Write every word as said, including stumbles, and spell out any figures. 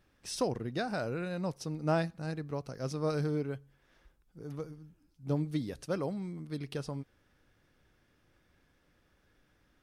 Sorga här är något som, nej, nej det är bra tack. Alltså hur, de vet väl om vilka som